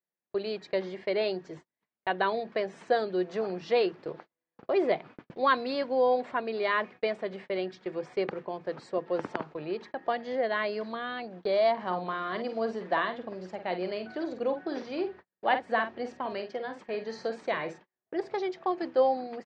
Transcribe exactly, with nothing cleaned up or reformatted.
políticas diferentes, cada um pensando de um jeito? Pois é, um amigo ou um familiar que pensa diferente de você por conta de sua posição política pode gerar aí uma guerra, uma animosidade, como disse a Karina, entre os grupos de WhatsApp, principalmente nas redes sociais. Por isso que a gente convidou um